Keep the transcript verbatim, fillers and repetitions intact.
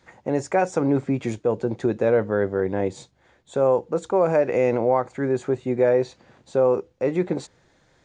and it's got some new features built into it that are very, very nice. So let's go ahead and walk through this with you guys. So as you can see,